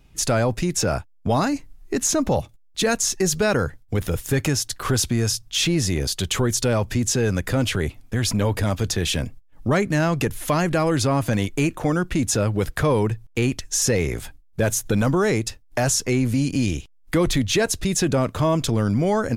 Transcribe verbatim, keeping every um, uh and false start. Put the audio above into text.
style pizza. Why? It's simple. Jets is better. With the thickest, crispiest, cheesiest Detroit-style pizza in the country, there's no competition. Right now, get five dollars off any eight-corner pizza with code eight save. That's the number eight, S A V E. Go to jets pizza dot com to learn more and